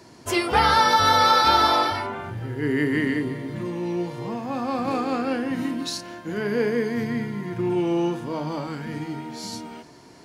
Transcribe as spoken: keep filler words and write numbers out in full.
To run. Edelweiss, Edelweiss.